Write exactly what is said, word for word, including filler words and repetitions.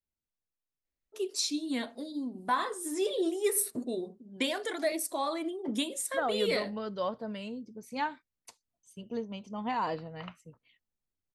Que tinha um basilisco dentro da escola e ninguém Não, e o sabia. Dumbledore também, tipo assim, ah, simplesmente não reage, né? Assim,